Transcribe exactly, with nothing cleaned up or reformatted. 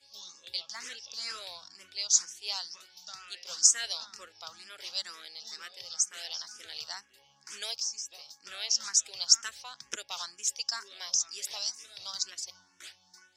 El plan de empleo, de empleo social improvisado por Paulino Rivero en el debate del Estado de la Nacionalidad no existe, no es más que una estafa propagandística más, y esta vez no es la señal.